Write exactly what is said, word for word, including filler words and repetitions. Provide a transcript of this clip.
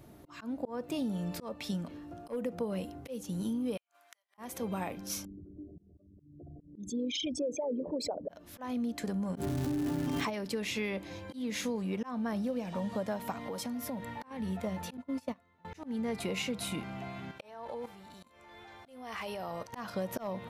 韩国电影作品 Old Boy 背景音乐 The Last Words， 以及世界家喻户晓的 Fly Me to the Moon， 还有就是艺术与浪漫优雅融合的法国香颂巴黎的天空下，著名的爵士曲 L O V E， 另外还有大合奏